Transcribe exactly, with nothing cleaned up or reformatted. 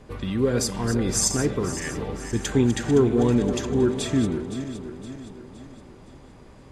The U S Army's sniper manual between Tour one and Tour two.